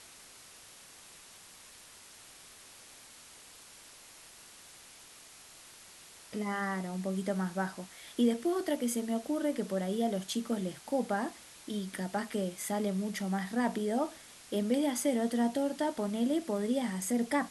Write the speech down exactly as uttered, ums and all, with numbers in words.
Claro, un poquito más bajo. Y después otra que se me ocurre que por ahí a los chicos les copa y capaz que sale mucho más rápido, en vez de hacer otra torta, ponele, podrías hacer